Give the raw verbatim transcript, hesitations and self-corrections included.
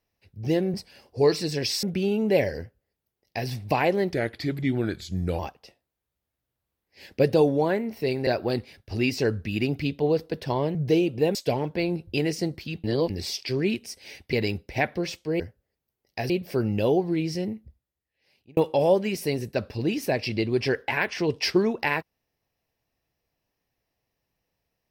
Them horses are being there as violent activity when it's not. But the one thing that when police are beating people with baton, they them stomping innocent people in the streets, getting pepper spray as for no reason. You know, all these things that the police actually did, which are actual true acts.